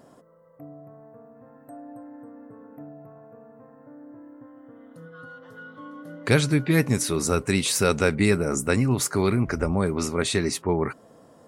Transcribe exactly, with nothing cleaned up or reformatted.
Каждую пятницу за три часа до обеда с Даниловского рынка домой возвращались повар